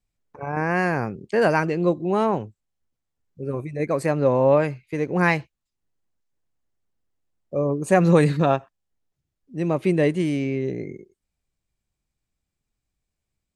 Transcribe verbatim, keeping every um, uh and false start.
À, thế là làng địa ngục đúng không? Đúng rồi, phim đấy cậu xem rồi, phim đấy cũng hay. Ờ, xem rồi nhưng mà nhưng mà phim đấy thì